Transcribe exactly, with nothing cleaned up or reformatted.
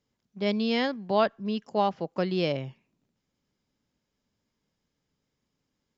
Danyelle bought Mee Kuah for Collier